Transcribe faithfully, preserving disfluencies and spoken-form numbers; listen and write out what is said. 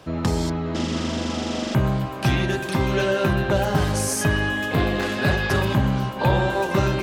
Qu'une douleur passe, l'attend en regardant